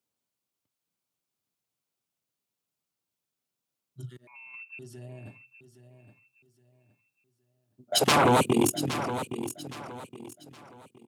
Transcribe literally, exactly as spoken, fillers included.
Pois é, pois é, pois é, pois é.